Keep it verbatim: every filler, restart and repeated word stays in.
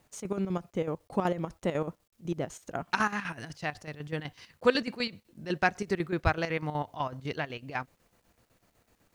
secondo Matteo. Quale Matteo? Di destra. Ah, no, certo, hai ragione. Quello di cui, del partito di cui parleremo oggi, la Lega.